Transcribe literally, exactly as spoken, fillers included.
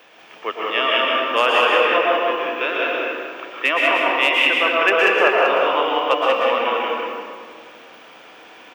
Portanto, nós tenham consciência da preservação do nosso patrimônio.